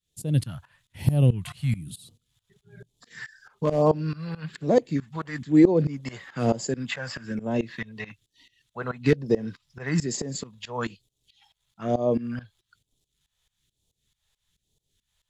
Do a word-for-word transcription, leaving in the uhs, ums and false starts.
Senator Harold Hughes? Well, um, like you put it, we all need uh, certain chances in life, and uh, when we get them, there is a sense of joy. Um,